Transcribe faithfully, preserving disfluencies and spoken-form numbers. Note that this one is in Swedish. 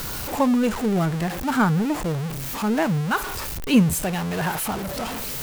kommer ihåg det när han eller hon har lämnat Instagram i det här fallet då.